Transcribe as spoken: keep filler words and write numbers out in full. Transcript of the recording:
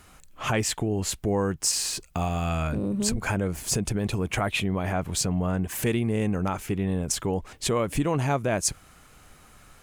high school sports, uh, mm-hmm. some kind of sentimental attraction you might have with someone, fitting in or not fitting in at school. So if you don't have that